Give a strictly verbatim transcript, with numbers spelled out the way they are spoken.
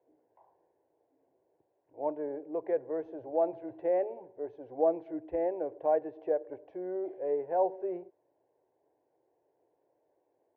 I want to look at verses one through ten. Verses one through ten of Titus chapter two, a healthy